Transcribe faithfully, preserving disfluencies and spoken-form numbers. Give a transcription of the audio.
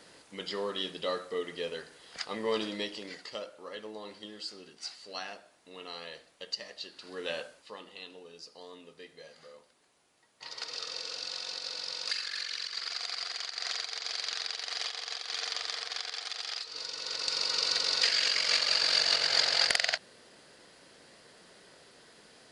the majority of the dark bow together. I'm going to be making a cut right along here so that it's flat when I attach it to where that front handle is on the big bad bow.